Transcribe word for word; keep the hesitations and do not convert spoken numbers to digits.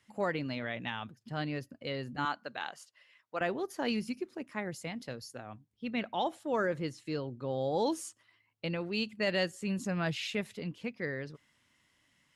accordingly right now. I'm telling you, it is not the best. What I will tell you is you could play Cairo Santos, though. He made all four of his field goals in a week that has seen some uh, shift in kickers.